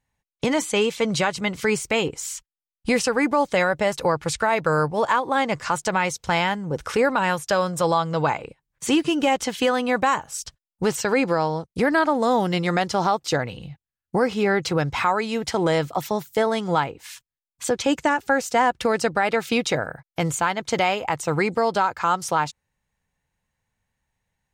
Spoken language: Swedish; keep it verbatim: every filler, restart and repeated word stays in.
in a safe and judgment-free space. Your Cerebral therapist or prescriber will outline a customized plan with clear milestones along the way, so you can get to feeling your best. With Cerebral, you're not alone in your mental health journey. We're here to empower you to live a fulfilling life. So take that first step towards a brighter future and sign up today at Cerebral dot com slash